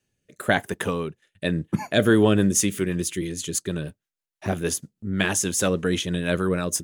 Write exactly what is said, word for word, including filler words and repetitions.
crack the code, and everyone in the seafood industry is just gonna have this massive celebration, and everyone else